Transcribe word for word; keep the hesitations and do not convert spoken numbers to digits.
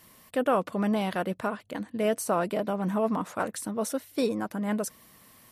dag promenerade i parken, ledsagad av en hovmarschalk som var så fin att han endast